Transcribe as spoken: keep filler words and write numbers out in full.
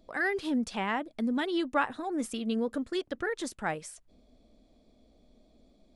Earned him, Tad, and the money you brought home this evening will complete the purchase price.